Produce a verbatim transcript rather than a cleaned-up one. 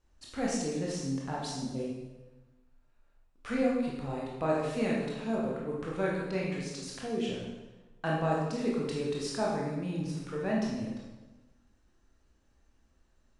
Presty listened absently. Preoccupied by the fear that Herbert would provoke a dangerous disclosure, and by the difficulty of discovering a means of preventing it.